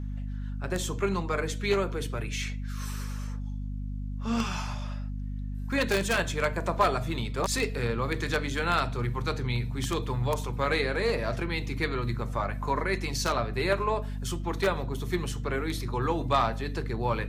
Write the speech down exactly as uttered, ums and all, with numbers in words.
Adesso prendo un bel respiro e poi sparisci. Qui Antonio Cianci, Raccattapalla finito. Se eh, lo avete già visionato, riportatemi qui sotto un vostro parere, altrimenti che ve lo dico a fare? Correte in sala a vederlo e supportiamo questo film supereroistico low budget che vuole